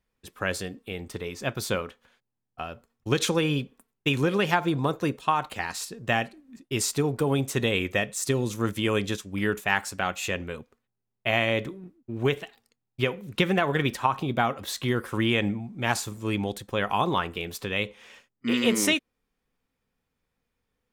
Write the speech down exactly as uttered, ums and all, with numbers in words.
is present in today's episode. Uh, literally, they literally have a monthly podcast that is still going today that still is revealing just weird facts about Shenmue. And with, you know, given that we're going to be talking about obscure Korean massively multiplayer online games today, mm. it's safe